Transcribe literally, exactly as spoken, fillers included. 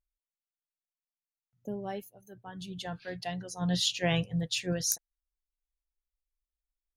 The life of the bungee jumper dangles on a string in the truest sense.